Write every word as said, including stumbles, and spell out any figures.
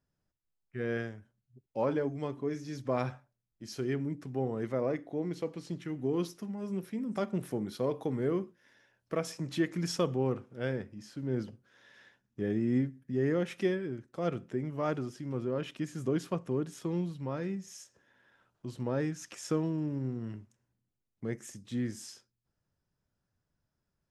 É, olha alguma coisa e diz, bah, isso aí é muito bom. Aí vai lá e come só pra sentir o gosto, mas no fim não tá com fome, só comeu pra sentir aquele sabor. É, isso mesmo. E aí, e aí eu acho que é, claro, tem vários assim, mas eu acho que esses dois fatores são os mais, os mais que são, como é que se diz?